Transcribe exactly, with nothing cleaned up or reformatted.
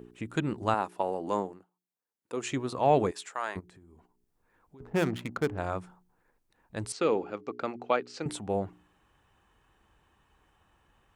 She couldn't laugh all alone, though she was always trying to. With him she could have, and so have become quite sensible.